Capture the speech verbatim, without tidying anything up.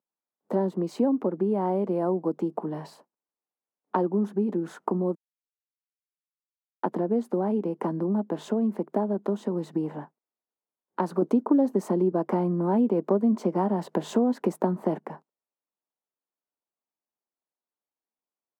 Transmisión por vía aérea ou gotículas. Algúns virus, como a través do aire cando unha persoa infectada tose ou esbirra. As gotículas de saliva caen no aire e poden chegar ás persoas que están cerca.